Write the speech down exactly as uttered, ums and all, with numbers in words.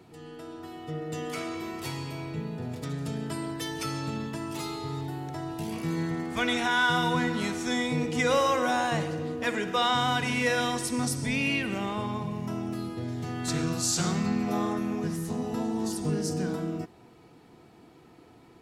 Funny how when you think you're right, everybody else must be wrong, till someone with fool's wisdom